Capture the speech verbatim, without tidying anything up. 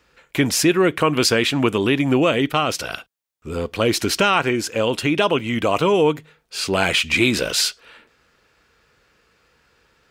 Consider a conversation with a Leading the Way pastor. The place to start is ltw.org slash Jesus.